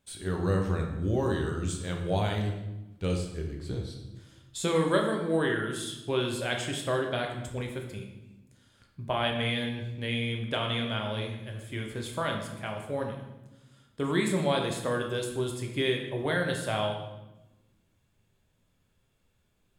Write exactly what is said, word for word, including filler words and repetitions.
Irreverent Warriors, and why does it exist? So Irreverent Warriors was actually started back in twenty fifteen by a man named Donnie O'Malley and a few of his friends in California. The reason why they started this was to get awareness out